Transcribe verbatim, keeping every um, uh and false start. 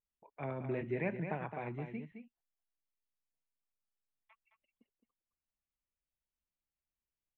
Eh, belajarnya tentang apa aja sih?